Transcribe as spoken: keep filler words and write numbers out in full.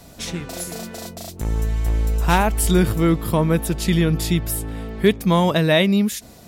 Chips. Herzlich willkommen zu Chili und Chips. Heute mal allein im Studio.